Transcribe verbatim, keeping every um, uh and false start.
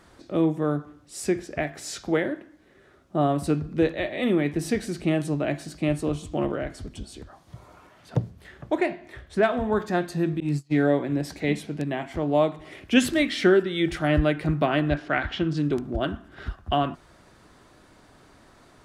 over six x squared. Um, so the anyway, the six is canceled, the x is canceled, it's just one over x, which is zero. So, okay, so that one worked out to be zero in this case with the natural log. Just make sure that you try and like combine the fractions into one. Um,